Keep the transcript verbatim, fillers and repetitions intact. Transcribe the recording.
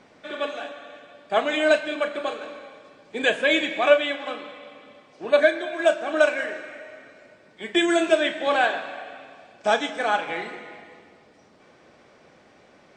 தமிழீழத்தில் மட்டுமல்ல, இந்த செய்தி பரவியவுடன் உலகெங்கும் உள்ள தமிழர்கள் இடி விழுந்ததைப் போல தவிக்கிறார்கள்.